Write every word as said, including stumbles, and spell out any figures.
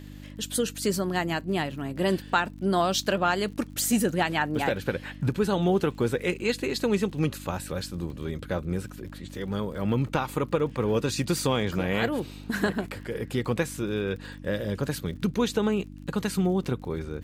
As pessoas precisam de ganhar dinheiro, não é? Grande parte de nós trabalha porque precisa de ganhar dinheiro. Mas espera, espera. Depois há uma outra coisa. Este, este é um exemplo muito fácil, este do, do empregado de mesa, que isto é uma, é uma metáfora para, para outras situações, claro. Não é? Que, que, que acontece, uh, acontece muito. Depois também acontece uma outra coisa.